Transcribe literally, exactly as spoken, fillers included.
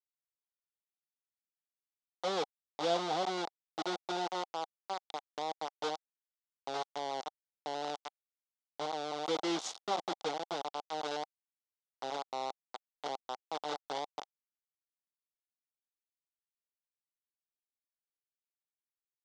Evet, yani hani